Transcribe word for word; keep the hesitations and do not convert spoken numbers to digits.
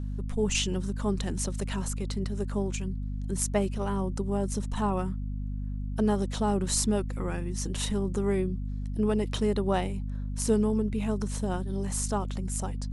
a portion of the contents of the casket into the cauldron, and spake aloud the words of power. Another cloud of smoke arose and filled the room, and when it cleared away, Sir Norman beheld a third and less startling sight,